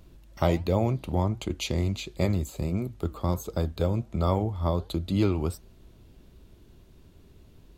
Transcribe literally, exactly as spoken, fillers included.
I don't want to change anything because I don't know how to deal with